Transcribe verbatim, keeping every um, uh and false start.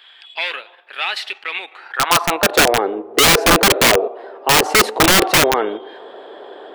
और राष्ट्र प्रमुख रमाशंकर चौहान, दयाशंकर पाल, आशीष कुमार चौहान